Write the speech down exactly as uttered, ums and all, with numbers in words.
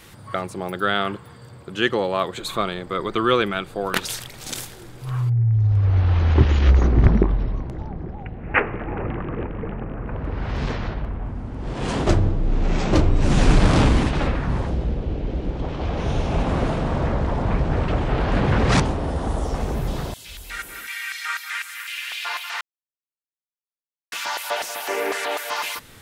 bounce them on the ground. They jiggle a lot, which is funny, but what they're really meant for is